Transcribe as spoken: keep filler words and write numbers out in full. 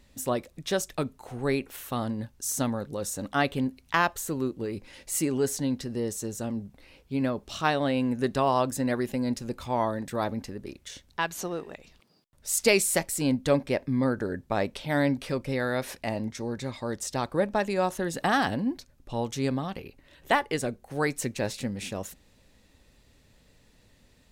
It's like just a great, fun summer listen. I can absolutely see listening to this as I'm, you know, piling the dogs and everything into the car and driving to the beach. Absolutely. Stay Sexy and Don't Get Murdered by Karen Kilgariff and Georgia Hartstock, read by the authors and Paul Giamatti. That is a great suggestion, Michelle.